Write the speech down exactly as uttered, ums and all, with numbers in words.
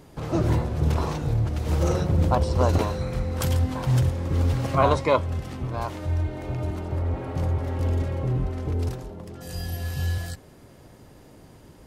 Punch his leg in. Alright, let's go. Nah.